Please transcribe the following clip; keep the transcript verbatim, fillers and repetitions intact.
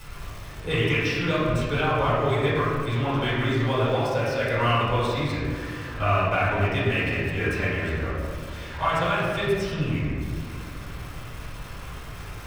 Yeah, you get chewed up and spit out by Roy Hibbert. He's one of the big reasons why they lost that second round of the postseason uh, back when they did make it yeah, ten years ago. All right, so I'm at fifteen.